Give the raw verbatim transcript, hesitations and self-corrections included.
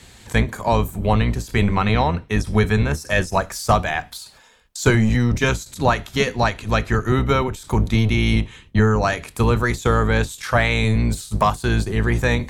think of wanting to spend money on is within this as like sub apps. So you just like get like like your Uber, which is called Didi, your like delivery service, trains, buses, everything.